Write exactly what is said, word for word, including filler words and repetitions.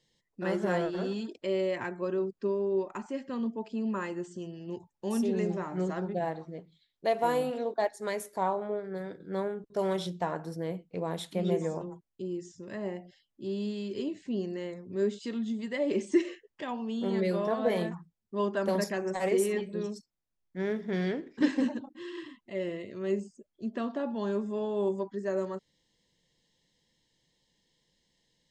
Mas Aham, aí, é, agora eu tô acertando um pouquinho mais, assim, no, onde sim, levar, nos sabe? lugares, né? Levar É, em lugares mais calmos, não, não tão agitados, né? Eu acho que é melhor. isso, isso, é. E, enfim, né? Meu estilo de vida é esse. O Calminha meu agora, também. voltamos Então, para são casa cedo. parecidos. Uhum. É, mas então tá bom, eu vou, vou precisar dar uma